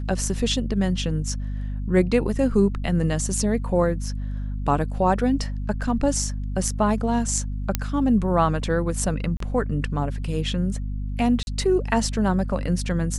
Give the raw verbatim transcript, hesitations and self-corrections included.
of sufficient dimensions, rigged it with a hoop and the necessary cords, bought a quadrant, a compass, a spyglass, a common barometer with some important modifications, and two astronomical instruments